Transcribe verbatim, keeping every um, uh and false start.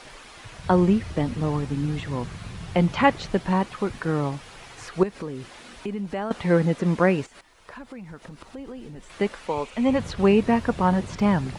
A leaf bent lower than usual and touched the patchwork girl. Swiftly, it enveloped her in its embrace, covering her completely in its thick folds, and then it swayed back upon its stem.